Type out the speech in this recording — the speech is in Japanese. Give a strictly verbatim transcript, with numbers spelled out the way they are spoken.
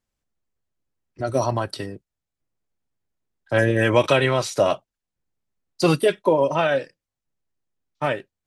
長浜系。えー、わかりました。ちょっと結構、はい、はい。